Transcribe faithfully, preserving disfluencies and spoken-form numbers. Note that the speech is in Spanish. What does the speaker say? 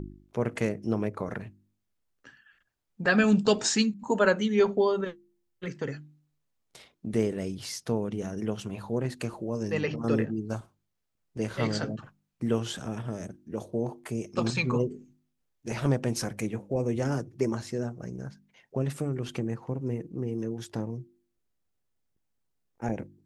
porque no me corre. Dame un top cinco para ti videojuegos de la historia. De la historia, los mejores que he jugado de, de la historia. Mi vida. Déjame Exacto. ver. Los, a ver, los juegos que... Top cinco. Me, déjame pensar que yo he jugado ya demasiadas vainas. ¿Cuáles fueron los que mejor me, me, me gustaron? A ver,